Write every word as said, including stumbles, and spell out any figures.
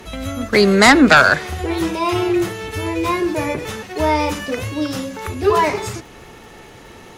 Remember. Remember when we weren't.